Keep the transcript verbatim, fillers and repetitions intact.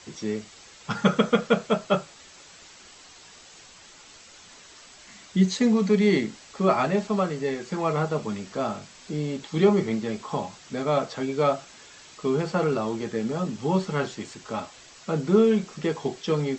그치? 이 친구들이 그 안에서만 이제 생활을 하다 보니까 이 두려움이 굉장히 커. 내가 자기가 그 회사를 나오게 되면 무엇을 할 수 있을까? 아, 늘 그게 걱정이고